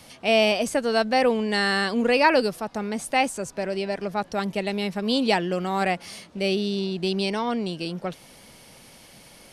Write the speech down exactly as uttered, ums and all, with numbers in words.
È, è stato davvero un, un regalo che ho fatto a me stessa, spero di averlo fatto anche alla mia famiglia, all'onore dei, dei miei nonni che in qualche